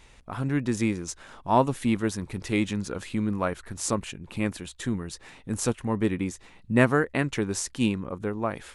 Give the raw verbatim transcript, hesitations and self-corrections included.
A hundred diseases, all the fevers and contagions of human life, consumption, cancers, tumors, and such morbidities, never enter the scheme of their life.